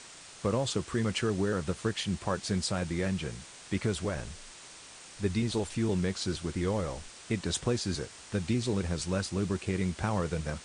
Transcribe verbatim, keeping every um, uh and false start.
But also premature wear of the friction parts inside the engine, because when the diesel fuel mixes with the oil, it displaces it. The diesel it has less lubricating power than the